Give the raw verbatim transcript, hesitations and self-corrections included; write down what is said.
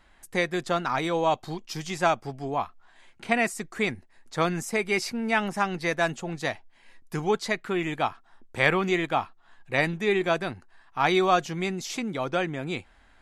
스테드 전 아이오와 부, 주지사 부부와 케네스 퀸 전 세계 식량상 재단 총재, 드보체크 일가, 베론 일가, 랜드 일가 등 아이오와 주민 오십팔 명이